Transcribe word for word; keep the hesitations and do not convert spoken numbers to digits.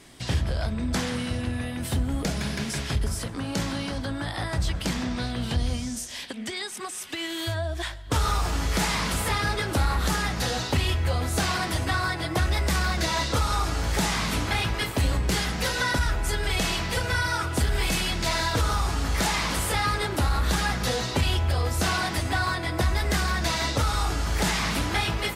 Under your influence, it's hit me over, you're the magic in my veins. This must be love. Boom, clap, sound in my heart. The beat goes on and on and on and on. That boom, clap, you make me feel good. Come on to me, come on to me now. Boom, clap, sound in my heart. The beat goes on and on and on and on. That boom, clap, you make me